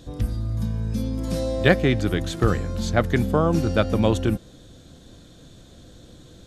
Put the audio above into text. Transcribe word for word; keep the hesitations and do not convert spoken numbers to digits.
Decades of experience have confirmed that the most important